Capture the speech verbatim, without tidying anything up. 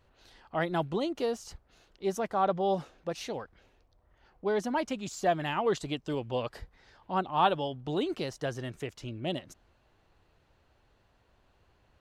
All right, now Blinkist is like Audible, but short. Whereas it might take you seven hours to get through a book, on Audible, Blinkist does it in fifteen minutes.